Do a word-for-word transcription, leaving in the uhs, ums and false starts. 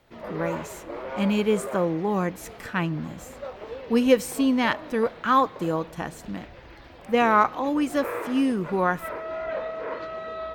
grace, and it is the Lord's kindness. We have seen that throughout the Old Testament. There are always a few who are